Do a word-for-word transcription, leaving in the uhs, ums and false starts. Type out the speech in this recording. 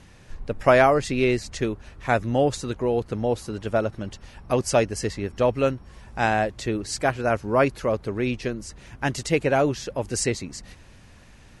The priority is to have most of the growth and most of the development outside the city of Dublin, uh, to scatter that right throughout the regions and to take it out of the cities.